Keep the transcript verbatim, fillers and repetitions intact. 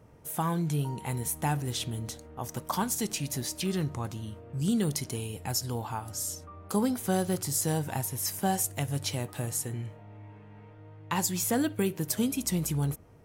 founding and establishment of the constitutive student body we know today as Law House, going further to serve as its first ever chairperson. As we celebrate the twenty twenty-one